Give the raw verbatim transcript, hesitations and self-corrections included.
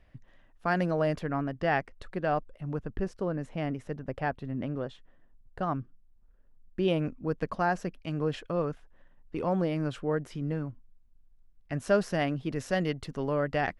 Finding a lantern on the deck, took it up, and with a pistol in his hand, he said to the captain in English, "Come," being, with the classic English oath, the only English words he knew. And so saying, he descended to the lower deck.